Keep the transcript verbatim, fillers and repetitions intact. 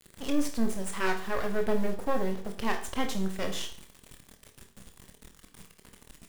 Instances have, however, been recorded of cats catching fish.